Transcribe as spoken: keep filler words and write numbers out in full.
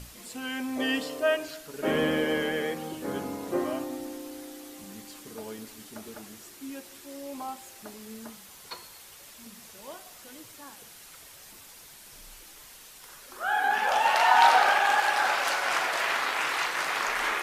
nicht entsprechen kann. Mit freundlichem Gruß, ihr Thomas P. Und so soll es sein.